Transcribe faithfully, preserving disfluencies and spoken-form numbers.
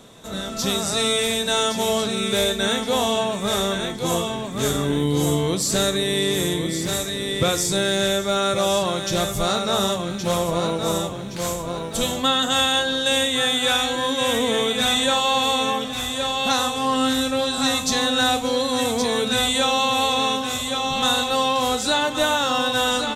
چیزی نمونده نگاهم کن یه روز سری بسه برا کفنم بابا تو محله یهودیا همون روزی که نبودیا منو زدنم